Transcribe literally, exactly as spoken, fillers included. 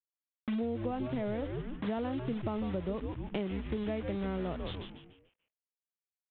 Mogon Terrace, Jalan Simpang Bedok, and Sungai Tengah Lodge.